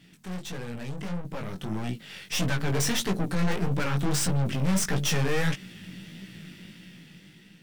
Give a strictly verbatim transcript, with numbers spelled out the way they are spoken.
Cere înaintea împăratului și dacă găsește cu cale împăratul să-mi împlinească cererea